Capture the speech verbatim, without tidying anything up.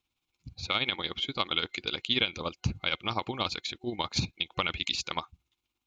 See aine mõjub südamelöökidele kiirendavalt, ajab naha punaseks ja kuumaks ning paneb higistama.